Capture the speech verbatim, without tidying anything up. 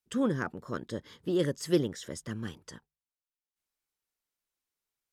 tun haben konnte, wie ihre Zwillingsschwester meinte.